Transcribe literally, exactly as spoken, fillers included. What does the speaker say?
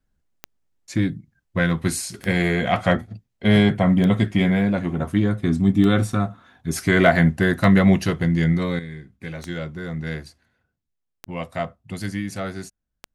Sí, bueno, pues eh, acá eh, también lo que tiene la geografía, que es muy diversa, es que la gente cambia mucho dependiendo de, de la ciudad de donde es. O acá, no sé si sabes